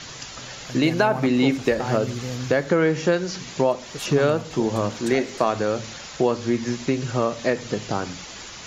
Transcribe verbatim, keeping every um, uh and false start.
Linda believed that her decorations brought cheer to her late father, who was visiting her at the time.